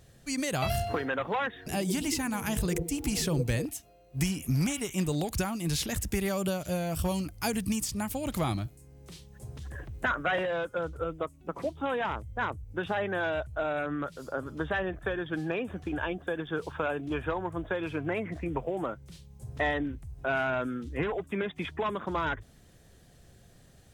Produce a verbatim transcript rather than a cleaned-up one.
Goedemiddag. Goedemiddag Lars. Uh, jullie zijn nou eigenlijk typisch zo'n band die midden in de lockdown, in de slechte periode, uh, gewoon uit het niets naar voren kwamen. Ja, wij, uh, uh, uh, dat, dat klopt wel, ja. ja we, zijn, uh, um, uh, we zijn in twintig negentien, eind tweeduizend, of uh, de zomer van twintig negentien begonnen. En um, heel optimistisch plannen gemaakt.